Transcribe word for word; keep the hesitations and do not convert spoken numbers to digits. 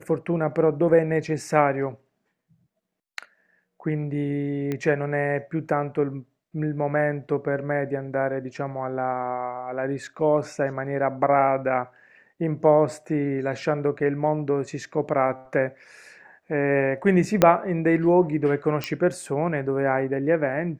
fortuna, però dove è necessario. Quindi, cioè, non è più tanto il, il momento per me di andare, diciamo, alla, alla riscossa in maniera brada in posti, lasciando che il mondo si scopra a te. Eh, quindi si va in dei luoghi dove conosci persone, dove hai degli eventi